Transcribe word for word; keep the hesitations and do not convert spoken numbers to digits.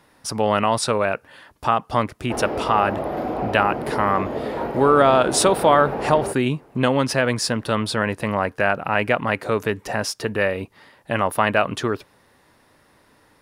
and also at pop punk pizza pod dot com. We're uh, so far healthy. No one's having symptoms or anything like that. I got my COVID test today, and I'll find out in two or three